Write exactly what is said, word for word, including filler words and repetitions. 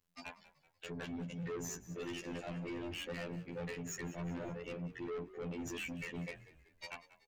Thukydides berichtet von ihren Schmähen über den Zynander im Peloponnesischen Krieg.